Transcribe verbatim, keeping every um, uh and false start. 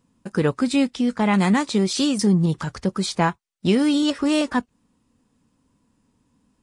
ろくじゅうきゅうからななじゅうシーズンに獲得した ユーイーエフエー カップ